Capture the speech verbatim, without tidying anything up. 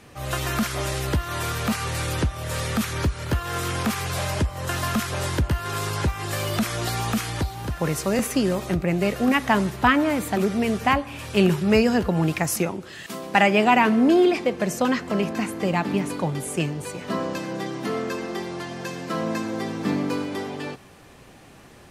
Por eso decido emprender una campaña de salud mental en los medios de comunicación para llegar a miles de personas con estas terapias conciencia.